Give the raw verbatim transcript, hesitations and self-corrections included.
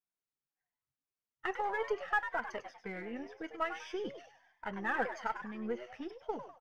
I've already had that experience with my sheep, and now it's happening with people.